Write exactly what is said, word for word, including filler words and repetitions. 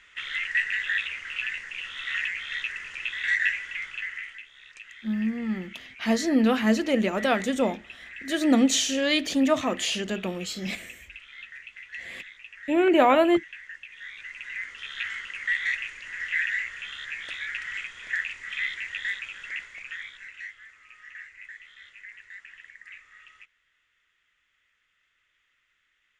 嗯，还是你说还是得聊点儿这种，就是能吃一听就好吃的东西，因为聊的那